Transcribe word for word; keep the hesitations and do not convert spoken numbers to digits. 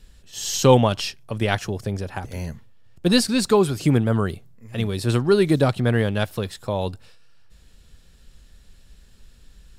so much of the actual things that happen. Damn. But this this goes with human memory. Mm-hmm. Anyways, there's a really good documentary on Netflix called